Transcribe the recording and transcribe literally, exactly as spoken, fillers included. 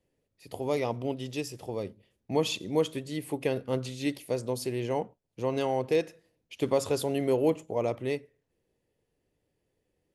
C'est trop vague. Un bon D J, c'est trop vague. Moi, je, moi, je te dis, il faut qu'un un D J qui fasse danser les gens. J'en ai un en tête. Je te passerai son numéro, tu pourras l'appeler.